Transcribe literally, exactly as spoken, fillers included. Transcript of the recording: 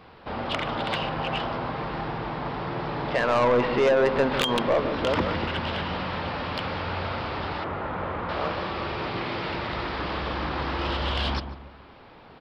Can't always see everything from above the surface.